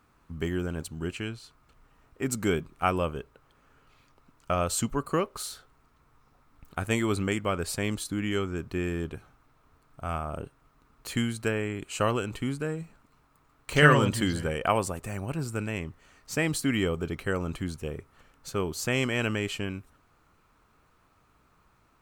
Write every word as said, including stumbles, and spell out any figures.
bigger than its britches. It's good. I love it. Uh, Super Crooks. I think it was made by the same studio that did uh, Tuesday, Charlotte and Tuesday? Carol and Tuesday. Tuesday. I was like, dang, what is the name? Same studio that did Carol and Tuesday. So same animation.